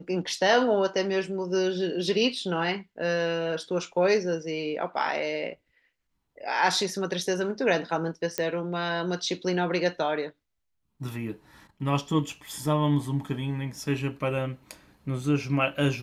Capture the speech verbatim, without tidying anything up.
em questão, ou até mesmo de gerires, não é? Uh, as tuas coisas e, opa, é... acho isso uma tristeza muito grande, realmente deve ser uma, uma disciplina obrigatória. Devia. Nós todos precisávamos um bocadinho, nem que seja para nos ajudar